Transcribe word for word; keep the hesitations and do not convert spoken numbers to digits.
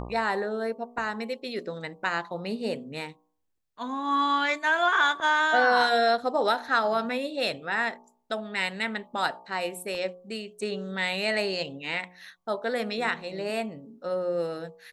อย่าเลยเพราะปาไม่ได้ไปอยู่ตรงนั้นปาเขาไม่เห็นเนี่ยโอ้ยน่ารักอ่เออะเขาบอกว่าเขาอะไม่เห็นว่าตรงนั้นน่ะมันปลอดภัยเซฟดีจริงไหมอะไรอย่างเงี้ยเขาก็เลยไม่อือยากให้เล่นมเออ